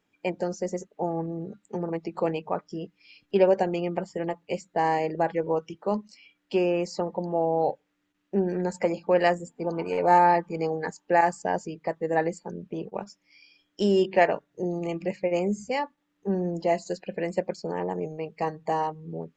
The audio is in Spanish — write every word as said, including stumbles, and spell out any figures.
Entonces es un, un monumento icónico aquí. Y luego también en Barcelona está el barrio gótico, que son como unas callejuelas de estilo medieval, tienen unas plazas y catedrales antiguas. Y claro, mm, en preferencia, mm, ya esto es preferencia personal, a mí me encanta mucho